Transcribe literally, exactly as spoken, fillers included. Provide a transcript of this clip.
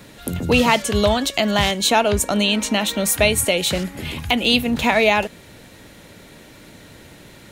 We had to launch and land shuttles on the International Space Station and even carry out